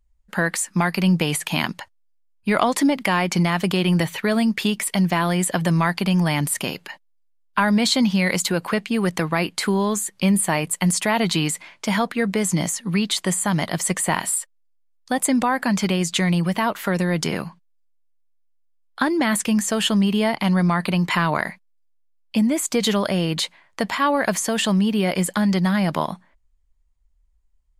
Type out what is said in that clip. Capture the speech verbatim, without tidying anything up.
Perks Marketing Basecamp, your ultimate guide to navigating the thrilling peaks and valleys of the marketing landscape. Our mission here is to equip you with the right tools, insights, and strategies to help your business reach the summit of success. Let's embark on today's journey without further ado. Unmasking social media and remarketing power. In this digital age, the power of social media is undeniable.